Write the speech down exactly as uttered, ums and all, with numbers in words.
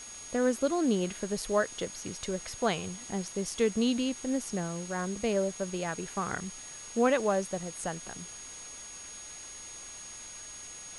There was little need for the swart gypsies to explain, as they stood knee-deep in the snow round the bailiff of the Abbey farm, what it was that had sent them.